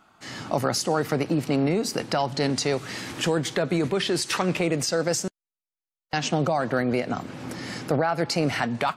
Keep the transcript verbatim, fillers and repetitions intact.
Over a story for the Evening News that delved into George W. Bush's truncated service in the National Guard during Vietnam. The Rather team had doctors